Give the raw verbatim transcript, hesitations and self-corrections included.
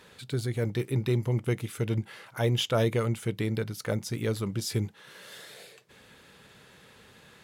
Das sich an de, in dem Punkt wirklich für den Einsteiger und für den, der das Ganze eher so ein bisschen